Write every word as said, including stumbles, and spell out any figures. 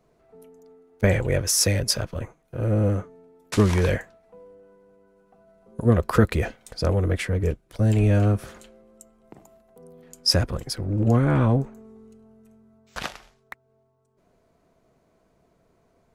Man, we have a sand sapling. Uh, screw you there. We're going to crook you, because I want to make sure I get plenty of saplings. Wow.